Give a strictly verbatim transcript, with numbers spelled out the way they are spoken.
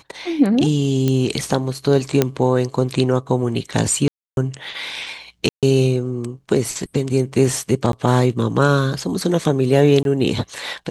Ujú. y estamos todo el tiempo en continua comunicación, em, pues pendientes de papá y mamá. Somos una familia bien unida.